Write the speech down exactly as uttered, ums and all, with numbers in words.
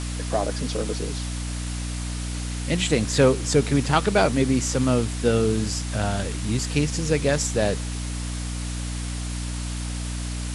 products and services. Interesting. So, so can we talk about maybe some of those uh, use cases, I guess, that